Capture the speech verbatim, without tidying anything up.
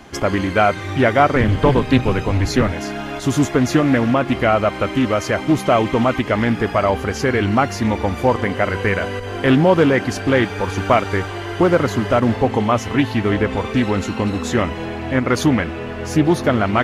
estabilidad y agarre en todo tipo de condiciones. Su suspensión neumática adaptativa se ajusta automáticamente para ofrecer el máximo confort en carretera. El Model X Plaid, por su parte, puede resultar un poco más rígido y deportivo en su conducción. En resumen, si buscan la máxima